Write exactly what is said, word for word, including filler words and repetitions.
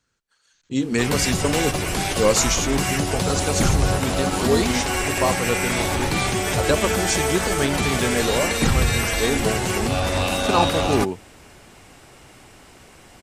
E mesmo assim estamos lutando. Eu assisti o filme, confesso que assisti o filme depois do Papa já ter morrido, até para conseguir também entender melhor, mas gostei, bom filme. Final um pouco